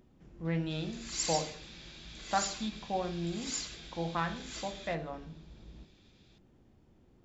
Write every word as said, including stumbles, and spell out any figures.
Renee fought Takikomi Gohan for Felon.